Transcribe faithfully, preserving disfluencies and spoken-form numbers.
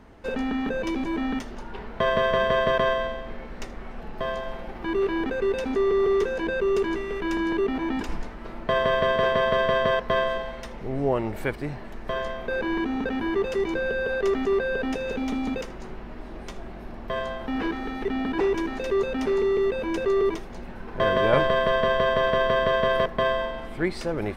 one fifty. There we go. three seventy.